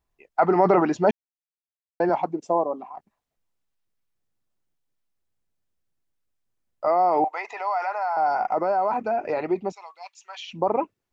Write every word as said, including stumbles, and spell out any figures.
قبل ما اضرب السماش لو حد بيصور ولا حاجه. اه وبقيت اللي هو، لا انا اضيع واحده يعني، بقيت مثلا لو ضيعت سماش بره